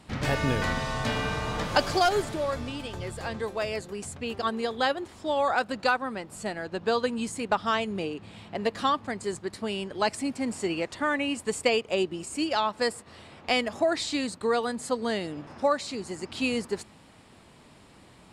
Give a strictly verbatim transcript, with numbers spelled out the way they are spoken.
at noon. A closed-door meeting is underway as we speak on the eleventh floor of the Government Center, the building you see behind me. And the conference is between Lexington City attorneys, the state A B C office, and Horseshoes Grill and Saloon. Horseshoes is accused of